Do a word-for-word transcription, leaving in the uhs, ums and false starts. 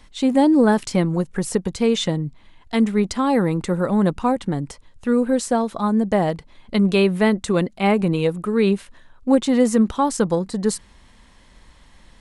She then left him with precipitation, and retiring to her own apartment, threw herself on the bed and gave vent to an agony of grief which it is impossible to describe.